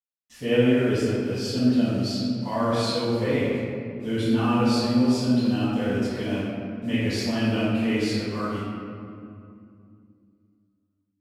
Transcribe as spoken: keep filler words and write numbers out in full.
Failure is that the symptoms are so vague. There's not a single symptom out there that's going to make a slam dunk case of R D